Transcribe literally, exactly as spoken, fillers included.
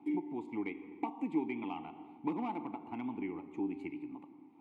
Facebook പോസ്റ്റിലൂടെ പത്ത് ചോദ്യങ്ങളാണ് ബഹുമാനപ്പെട്ട ധനമന്ത്രിയോട് ചോദിച്ചിരിക്കുന്നത്.